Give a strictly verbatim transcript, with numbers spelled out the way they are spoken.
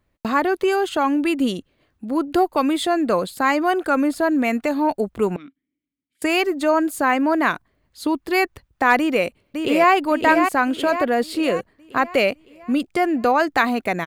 ᱵᱷᱟᱨᱚᱛᱤᱭᱚ ᱥᱚᱝᱵᱤᱫᱷᱤ ᱵᱩᱫᱽᱫᱷᱚ ᱠᱚᱢᱤᱥᱚᱱ ᱫᱚ Simon commission ᱢᱮᱱᱛᱮᱦᱚᱸ ᱩᱯᱨᱩᱢᱟ ᱾ ᱥᱮᱨ ᱡᱚᱱ ᱥᱟᱭᱢᱚᱱ ᱟᱜ ᱥᱩᱛᱨᱮᱫ ᱛᱟᱹᱨᱤᱨᱮ ᱮᱭᱟᱭ ᱜᱚᱴᱟᱝ ᱥᱟᱝᱥᱚᱫ ᱨᱟᱹᱥᱤᱭᱟᱹ ᱟᱛᱮ ᱢᱤᱫᱴᱟᱝ ᱫᱚᱞ ᱛᱟᱦᱮᱸ ᱠᱟᱱᱟ ᱾